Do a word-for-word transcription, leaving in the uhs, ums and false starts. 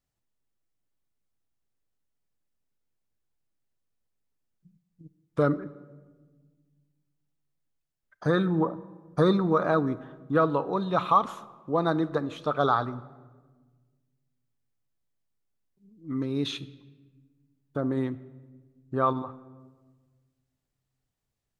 تم. حلو. حلو قوي. يلا قول لي حرف وانا نبدأ نشتغل عليه. ماشي. تمام. يلا.